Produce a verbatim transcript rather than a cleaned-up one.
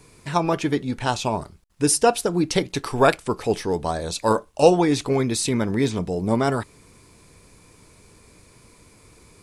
how much of it you pass on. The steps that we take to correct for cultural bias are always going to seem unreasonable, no matter